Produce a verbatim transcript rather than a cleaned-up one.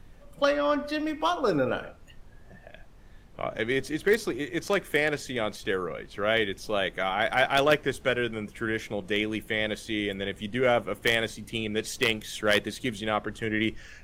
Play on Jimmy Butler tonight. Uh, I mean, it's it's basically it's like fantasy on steroids, right? It's like uh, I I like this better than the traditional daily fantasy. And then if you do have a fantasy team that stinks, right, this gives you an opportunity